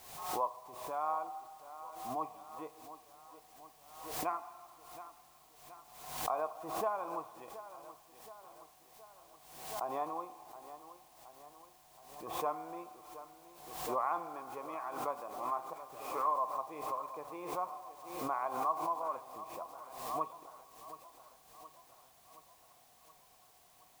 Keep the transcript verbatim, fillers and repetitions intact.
واغتسال مجزئ. نعم، الاغتسال المجزئ أن ينوي يسمي يعمم جميع البدن وما تحت الشعور الخفيفة والكثيفة مع المضمضة والاستنشاق. مجزئ.